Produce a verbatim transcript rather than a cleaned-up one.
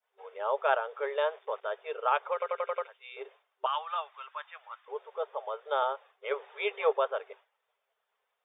गुन्यांवकारांकडल्यान स्वताची राखण खातीर पावलां उखलपाचें म्हत्व तुका समजना हें वीट येवपासारकें.